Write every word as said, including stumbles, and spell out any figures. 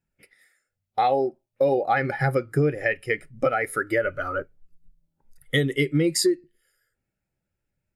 I'll, oh, I have a good head kick, but I forget about it. And it makes it